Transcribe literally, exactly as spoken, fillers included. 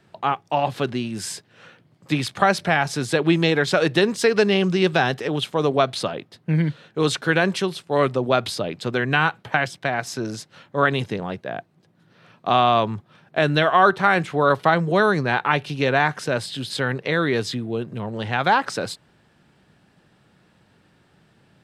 uh, off of these these press passes that we made ourselves. It didn't say the name of the event. It was for the website. Mm-hmm. It was credentials for the website. So they're not press passes or anything like that. Um, and there are times where if I'm wearing that, I could get access to certain areas you wouldn't normally have access to.